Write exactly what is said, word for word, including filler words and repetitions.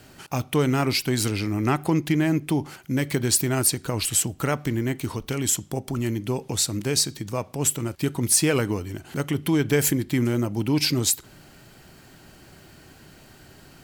a to je naročito izraženo na kontinentu. Neke destinacije kao što su u Krapini, neki hoteli su popunjeni do osamdeset dva posto na tijekom cijele godine. Dakle, tu je definitivno jedna budućnost.